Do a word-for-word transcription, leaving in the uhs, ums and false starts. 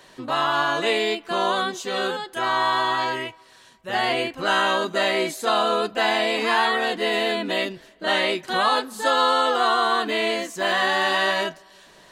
Ballycon should die. They ploughed, they sowed, they harrowed him in, laid clods all on his head.